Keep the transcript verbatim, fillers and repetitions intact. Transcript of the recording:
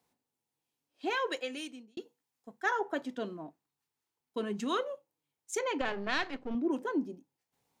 heewɓe e leydi ndi ko karaw kaccutonno kono jooni Sénégal naaɓe ko mburu tan jiɗi